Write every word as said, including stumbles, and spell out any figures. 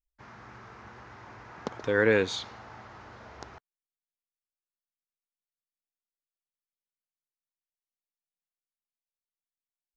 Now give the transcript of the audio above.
But there it is.